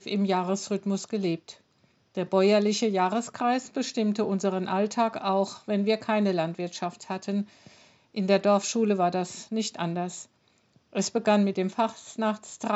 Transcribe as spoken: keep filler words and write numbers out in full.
im Jahresrhythmus gelebt. Der bäuerliche Jahreskreis bestimmte unseren Alltag auch, wenn wir keine Landwirtschaft hatten. In der Dorfschule war das nicht anders. Es begann mit dem Fastnachtstrakt